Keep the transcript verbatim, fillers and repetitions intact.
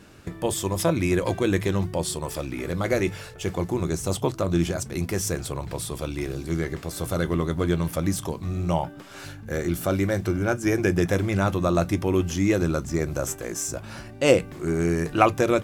che possono fallire o quelle che non possono fallire. Magari c'è qualcuno che sta ascoltando e dice: aspetta, in che senso non posso fallire? Vuol dire che posso fare quello che voglio e non fallisco? No, eh, il fallimento di un'azienda è determinato dalla tipologia dell'azienda stessa e eh, l'alternativa